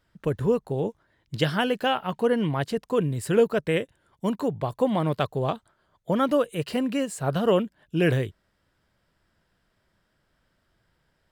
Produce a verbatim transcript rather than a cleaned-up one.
ᱯᱟᱹᱴᱷᱣᱟᱹ ᱠᱚ ᱡᱟᱦᱟᱸ ᱞᱮᱠᱟ ᱟᱠᱚᱨᱮᱱ ᱢᱟᱪᱮᱫ ᱠᱚ ᱱᱤᱥᱲᱟᱹᱣ ᱠᱟᱛᱮ ᱩᱱᱠᱩ ᱵᱟᱠᱚ ᱢᱟᱱᱚᱛ ᱟᱠᱚᱣᱟ ᱚᱱᱟ ᱫᱚ ᱮᱠᱷᱮᱱ ᱜᱮ ᱥᱟᱫᱷᱟᱨᱚᱱ ᱞᱟᱹᱲᱦᱟᱹᱭ ᱾